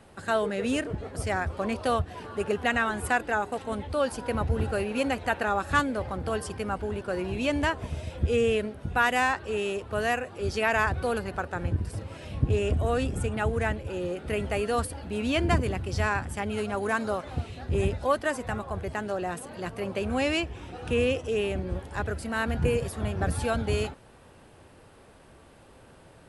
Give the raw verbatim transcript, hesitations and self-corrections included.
trabajado MEVIR, o sea, con esto de que el Plan Avanzar trabajó con todo el sistema público de vivienda, está trabajando con todo el sistema público de vivienda eh, para eh, poder eh, llegar a todos los departamentos. Eh, hoy se inauguran eh, treinta y dos viviendas, de las que ya se han ido inaugurando eh, otras, estamos completando las, las treinta y nueve, que eh, aproximadamente es una inversión de